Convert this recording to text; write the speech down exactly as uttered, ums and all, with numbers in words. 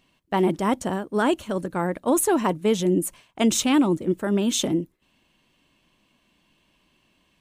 Benedetta, like Hildegard, also had visions and channeled information.